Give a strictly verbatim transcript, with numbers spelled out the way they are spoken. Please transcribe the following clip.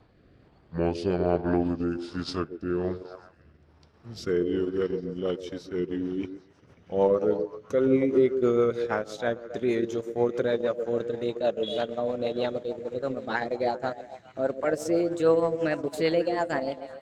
मौसम आप लोग देख ही सकते हो, सहरी उधर अच्छी सहरी हुई। और कल एक हैशटैग थ्री जो फोर्थ रहेगा फोर्थ डे का राजनांदगांव एरिया में कहीं देखा मैं बाहर गया था और पर से जो मैं बुक्स ले गया था